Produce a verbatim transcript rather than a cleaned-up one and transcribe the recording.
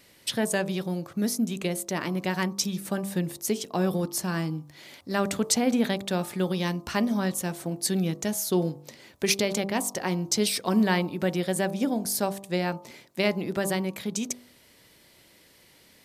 Reservierung müssen die Gäste eine Garantie von fünfzig Euro zahlen. Laut Hoteldirektor Florian Pannholzer funktioniert das so. Bestellt der Gast einen Tisch online über die Reservierungssoftware, werden über seine Kreditkarte